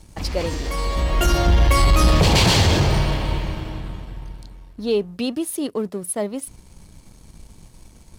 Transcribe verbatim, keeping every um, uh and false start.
करेंगे। ये BBC Urdu service